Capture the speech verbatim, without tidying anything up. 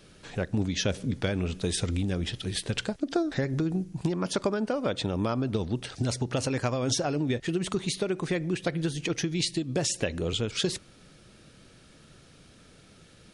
Jak mówi szef I P N u, że to jest oryginał i że to jest teczka, no to jakby nie ma co komentować. No, mamy dowód na współpracę Lecha Wałęsy, ale mówię, w środowisku historyków jakby już taki dosyć oczywisty bez tego, że wszystko